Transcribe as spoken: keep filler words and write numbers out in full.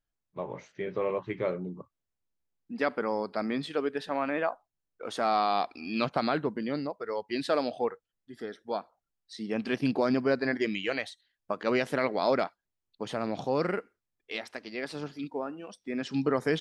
Vamos, tiene toda la lógica del mundo. Ya, pero también si lo ves de esa manera, o sea, no está mal tu opinión, ¿no? Pero piensa a lo mejor, dices, buah, si dentro de cinco años voy a tener diez millones, ¿para qué voy a hacer algo ahora? Pues a lo mejor eh, hasta que llegues a esos cinco años tienes un proceso